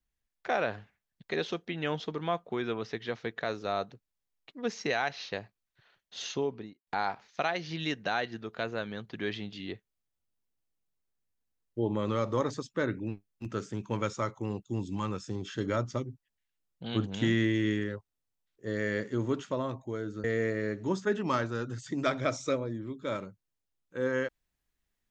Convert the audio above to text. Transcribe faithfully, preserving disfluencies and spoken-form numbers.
Cara, eu queria sua opinião sobre uma coisa, você que já foi casado. O que você acha sobre a fragilidade do casamento de hoje em dia? Pô, mano, eu adoro essas perguntas, assim, conversar com, com os manos, assim, chegados, sabe? Uhum. Porque é, eu vou te falar uma coisa. É, gostei demais, né, dessa indagação aí, viu, cara?